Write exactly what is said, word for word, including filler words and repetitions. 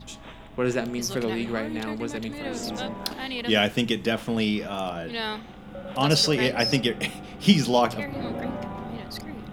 What does that mean for the league right now? What does that mean for the season? I need him. Yeah, I think it definitely. Uh, you know, honestly, it, I think it, he's locked.